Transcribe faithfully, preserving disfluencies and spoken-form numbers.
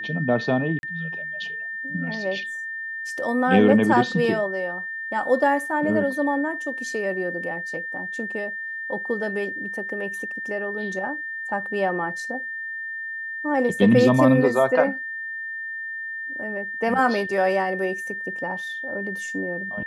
Canım dershaneye gittim zaten ben sonra. Üniversite Evet. için. İşte Niye onlarla öğrenebilirsin takviye ki? oluyor. Ya o dershaneler o Evet. zamanlar çok işe yarıyordu gerçekten. Çünkü okulda bir, bir takım eksiklikler olunca takviye amaçlı. Maalesef Benim zamanımda eğitimimizde zaten evet devam evet. ediyor yani bu eksiklikler. Öyle düşünüyorum.